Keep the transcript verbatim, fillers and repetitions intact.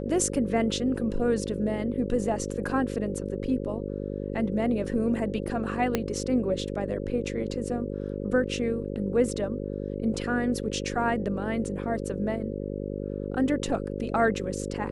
This convention composed of men who possessed the confidence of the people, and many of whom had become highly distinguished by their patriotism, virtue, and wisdom in times which tried the minds and hearts of men, undertook the arduous task